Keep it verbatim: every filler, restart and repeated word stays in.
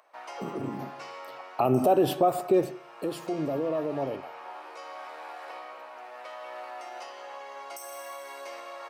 Antares Vázquez es fundadora de Morena.